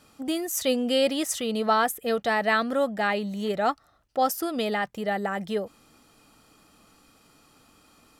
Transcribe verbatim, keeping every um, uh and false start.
एक दिन शृङ्गेरी श्रीनिवास एउटा राम्रो गाई लिएर पशु मेलातिर लाग्यो।